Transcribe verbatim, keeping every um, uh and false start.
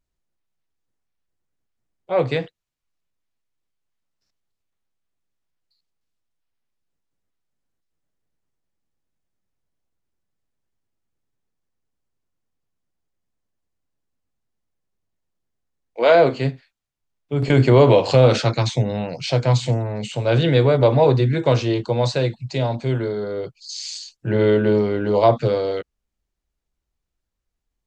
Ah, ok. Ouais, ok. Ok, ok, ouais, bah après, euh, chacun son, chacun son, son avis. Mais ouais, bah moi, au début, quand j'ai commencé à écouter un peu le, le, le, le rap, euh,